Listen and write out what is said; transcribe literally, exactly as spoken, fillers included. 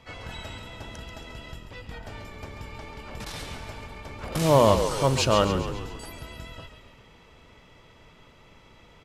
Oh, komm schon.